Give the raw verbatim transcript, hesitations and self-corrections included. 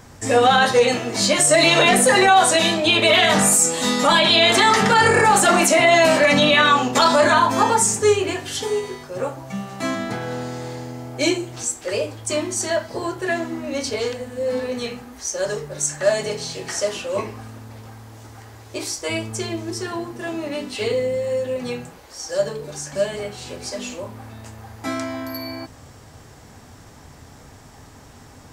Квакин счастливые слезы небес, поедем по розовым терниям, поправ опостылевший кровь. И встретимся утром вечерним в саду расходящихся шел. И встретимся утром вечерним в саду расходящихся шел.